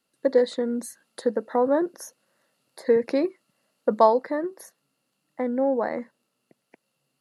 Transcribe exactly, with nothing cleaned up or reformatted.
additions to the province, Turkey, the Balkans, and Norway.